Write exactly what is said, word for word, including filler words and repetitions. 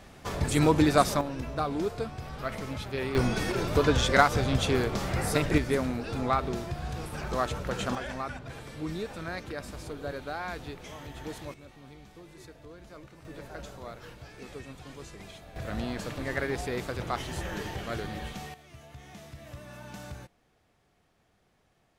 de mobilização da luta. Eu acho que a gente vê aí, um, toda desgraça a gente sempre vê um, um lado, eu acho que pode chamar de um lado bonito, né? Que é essa solidariedade. A gente vê esse movimento no Rio em todos os setores e a luta não podia ficar de fora. Eu estou junto com vocês. Para mim, eu só tenho que agradecer aí e fazer parte disso tudo. Valeu, gente.